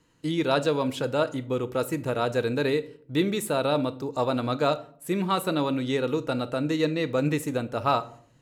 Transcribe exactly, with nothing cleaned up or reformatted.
ಈ ರಾಜವಂಶದ ಇಬ್ಬರು ಪ್ರಸಿದ್ಧ ರಾಜರೆಂದರೆ ಬಿಂಬಿಸಾರ ಮತ್ತು ಅವನ ಮಗ ಸಿಂಹಾಸನವನ್ನು ಏರಲು ತನ್ನ ತಂದೆಯನ್ನೇ ಬಂಧಿಸಿದಂತಹ